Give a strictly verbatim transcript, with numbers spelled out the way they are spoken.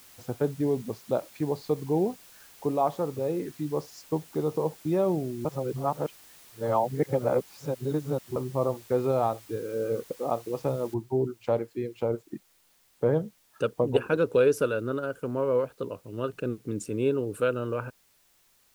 المسافات دي وتبص، لا في باصات جوه، كل عشر دقايق في باص ستوب كده تقف فيها ومثلا عمري كان لقيت في سان الهرم كذا، عند عند مثلا ابو الهول، مش عارف ايه مش عارف ايه، فاهم؟ طب دي فالموضوع حاجة كويسة، لأن أنا آخر مرة رحت الأهرامات كانت من سنين، وفعلا الواحد